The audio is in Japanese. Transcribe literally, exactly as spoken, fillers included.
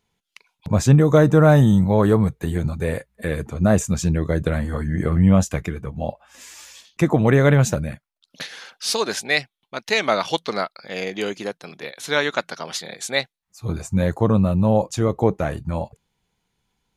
まあ、診療ガイドラインを読むっていうので、えっと、ナイスの診療ガイドラインを読みましたけれども、結構盛り上がりましたね。そうですね。まあ、テーマがホットな、えー、領域だったので、それは良かったかもしれないですね。そうですね。コロナの中和抗体の